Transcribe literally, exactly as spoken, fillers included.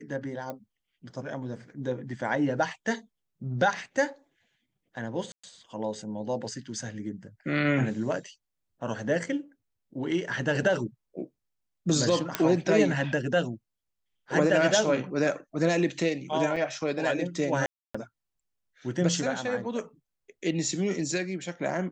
ده بيلعب بطريقه مدف... دفاعيه بحته بحته. انا بص خلاص الموضوع بسيط وسهل جدا. مم. انا دلوقتي اروح داخل وايه هدغدغه بالظبط، وانت انا هدغدغه وبعدين اريح شويه وبعدين اقلب تاني وبعدين اريح شويه وبعدين اقلب تاني. وتمشي بقى. انا شايف برضه ان سيميوني انزاجي بشكل عام